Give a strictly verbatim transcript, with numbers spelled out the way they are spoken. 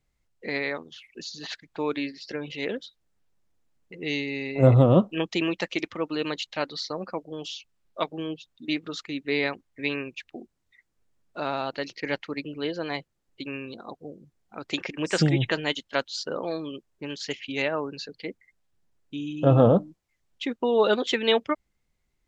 é, os- esses escritores estrangeiros. E Aham. não tem muito aquele problema de tradução que alguns, alguns livros que vêm, vêm tipo, ah, da literatura inglesa, né? Tem algum, ah, tem cri- muitas Sim. críticas, né, de tradução, de não ser fiel e não sei o quê. Aham. E, tipo, eu não tive nenhum problema.